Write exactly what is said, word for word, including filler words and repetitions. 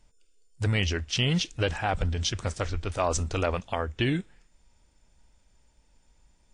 The major change that happened in Ship Constructor two thousand eleven R two